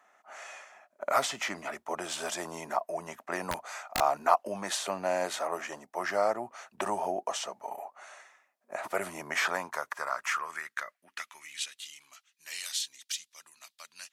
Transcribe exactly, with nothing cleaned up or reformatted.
Hasiči měli podezření na únik plynu a na úmyslné založení požáru druhou osobou. První myšlenka, která člověka u takových zatím nejasných případů napadne,